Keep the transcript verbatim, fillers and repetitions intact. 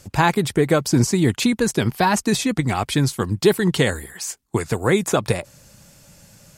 package pickups, and see your cheapest and fastest shipping options from different carriers with rates up to